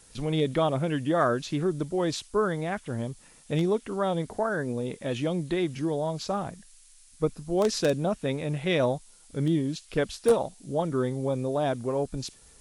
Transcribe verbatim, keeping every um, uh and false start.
When he had gone a hundred yards, he heard the boys spurring after him, and he looked around inquiringly as young Dave drew alongside. But the boys said nothing, and Hale, amused, kept still, wondering when the lad would open.